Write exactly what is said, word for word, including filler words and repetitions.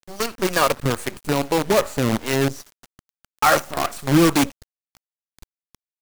absolutely not a perfect film, but what film is? Our thoughts will be